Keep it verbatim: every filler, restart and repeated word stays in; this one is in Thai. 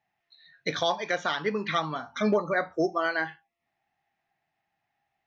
ไอ้ของเอกสารที่มึงทำอ่ะข้างบนเขาแอปพูฟมาแล้วนะ